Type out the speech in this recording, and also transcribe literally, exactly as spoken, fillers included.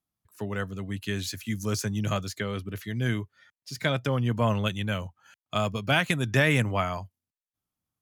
for whatever the week is. If you've listened, you know how this goes. But if you're new, just kind of throwing you a bone and letting you know. Uh, but back in the day in WoW,